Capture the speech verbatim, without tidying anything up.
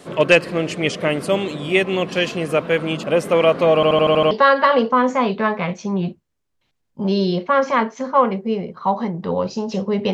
odetchnąć mieszkańcom, jednocześnie zapewnić restauratorom. 当当你放下一段感情，你你放下之后，你会好很多，心情会变